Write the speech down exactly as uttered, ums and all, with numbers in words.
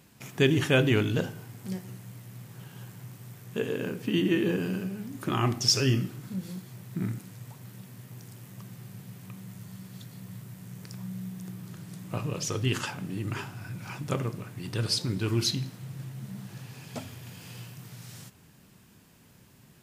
التاريخ هذه ولا لا؟ في كان عام التسعين. وهو صديق حميم حضر في درس من دروسي.